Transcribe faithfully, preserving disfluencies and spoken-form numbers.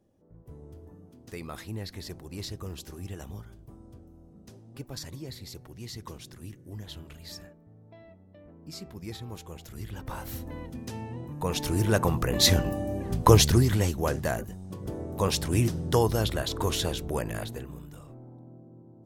¿Te imaginas que se pudiese construir el amor? ¿Qué pasaría si se pudiese construir una sonrisa? ¿Y si pudiésemos construir la paz? Construir la comprensión, construir la igualdad, construir todas las cosas buenas del mundo.